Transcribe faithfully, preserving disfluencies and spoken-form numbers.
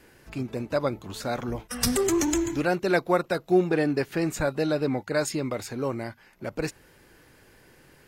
que intentaban cruzarlo. Durante la cuarta cumbre en defensa de la democracia en Barcelona, la presidenta